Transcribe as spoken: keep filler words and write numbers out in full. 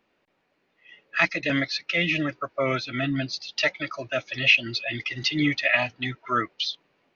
Academics occasionally propose amendments to technical definitions and continue to add new groups.